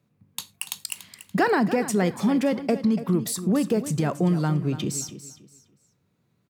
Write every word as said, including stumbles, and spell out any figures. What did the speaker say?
Ghana get like one hundred ethnic groups wey get their own languages.